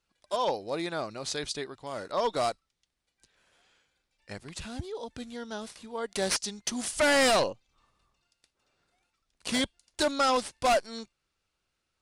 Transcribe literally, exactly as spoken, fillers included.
Oh, what do you know? No save state required. Oh, God. Every time you open your mouth, you are destined to fail. Keep the mouth button